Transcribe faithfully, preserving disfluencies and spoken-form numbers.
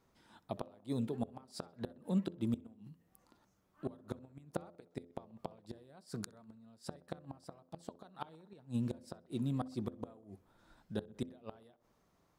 apalagi untuk memasak dan untuk diminum. Warga meminta P T Pampal Jaya segera menyelesaikan masalah pasokan air yang hingga saat ini masih berbau dan tidak layak.